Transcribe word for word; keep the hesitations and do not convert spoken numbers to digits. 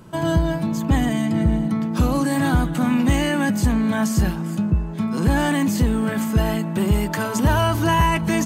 Holding up a mirror to myself, learning to reflect, because love like this